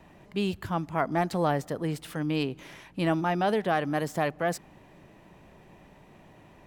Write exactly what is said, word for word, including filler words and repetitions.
be compartmentalized, at least for me. You know, my mother died of metastatic breast